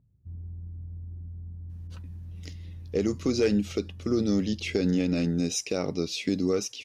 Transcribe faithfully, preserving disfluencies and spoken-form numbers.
Elle opposa une flotte polono-lituanienne à une escadre suédoise qui